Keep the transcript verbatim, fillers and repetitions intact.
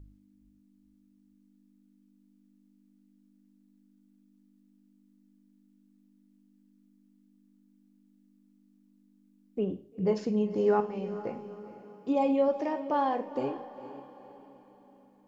Sí, definitivamente. Y hay otra parte